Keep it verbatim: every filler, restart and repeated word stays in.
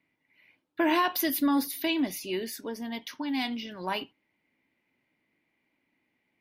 Perhaps its most famous use was in a twin-engine light